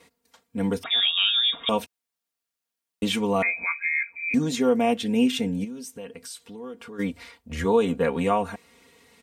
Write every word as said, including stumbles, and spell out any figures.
Number three, visualize. Use your imagination. Use that exploratory joy that we all have.